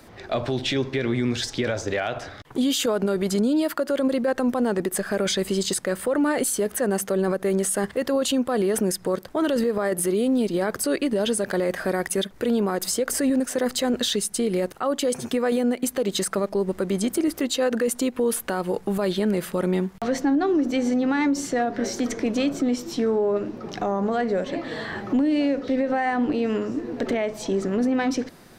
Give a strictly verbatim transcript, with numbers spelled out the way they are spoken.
Получил первый юношеский разряд. Еще одно объединение, в котором ребятам понадобится хорошая физическая форма – секция настольного тенниса. Это очень полезный спорт. Он развивает зрение, реакцию и даже закаляет характер. Принимают в секцию юных саровчан с шести лет. А участники военно-исторического клуба победителей встречают гостей по уставу в военной форме. В основном мы здесь занимаемся просветительской деятельностью молодежи. Мы прививаем им патриотизм, мы занимаемся их